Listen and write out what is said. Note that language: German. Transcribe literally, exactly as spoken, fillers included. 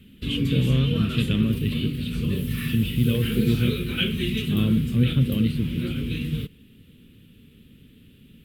Da war und ich ja damals echt wirklich ziemlich viel ausprobiert habe. Ähm, aber ich fand es auch nicht so gut.